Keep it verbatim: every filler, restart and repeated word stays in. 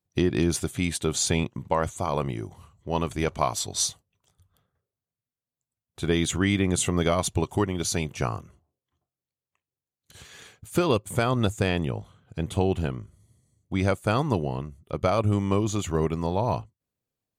It is the feast of Saint Bartholomew, one of the apostles. Today's reading is from the Gospel according to Saint John. Philip found Nathanael and told him, "We have found the one about whom Moses wrote in the law,